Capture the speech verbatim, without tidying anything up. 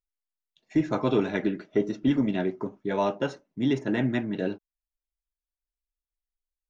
FIFA kodulehekülg heitis pilgu minevikku ja vaatas, millistel M M idel